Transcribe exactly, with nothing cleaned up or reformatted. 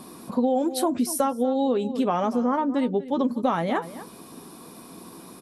그거 엄청 비싸고 인기 많아서 사람들이 못 보던 그거 아니야?